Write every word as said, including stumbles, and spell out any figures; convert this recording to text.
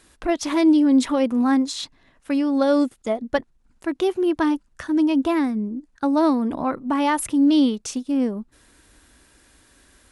Pretend you enjoyed lunch, for you loathed it, but forgive me by coming again, alone, or by asking me to you.